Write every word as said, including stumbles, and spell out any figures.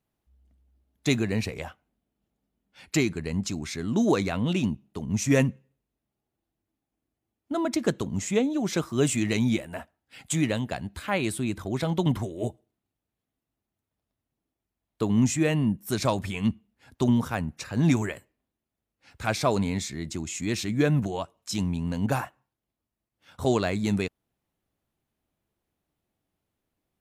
这个人谁呀？这个人就是洛阳令董宣。那么这个董宣又是何许人也呢？居然敢太岁头上动土。董宣字少平，东汉陈留人。他少年时就学识渊博，精明能干。后来因为